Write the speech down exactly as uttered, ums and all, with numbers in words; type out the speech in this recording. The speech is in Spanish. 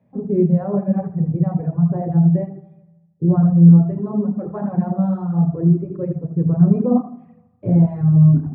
posibilidad de volver a Argentina, pero más adelante, cuando tenga un mejor panorama político y socioeconómico, eh,